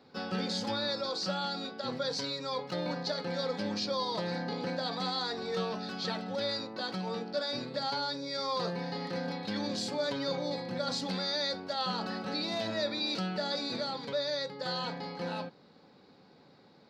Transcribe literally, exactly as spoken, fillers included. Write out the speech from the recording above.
Risuelo santafesino, pucha qué orgullo, mi tamaño ya cuenta con treinta años y un sueño busca su meta, tiene vista y gambeta.